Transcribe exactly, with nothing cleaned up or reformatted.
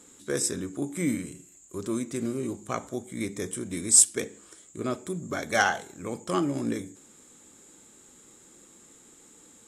c'est le procureur. Autorité nous yo pas procurer tête de respect. Yo dans toute bagaille. Longtemps l'on est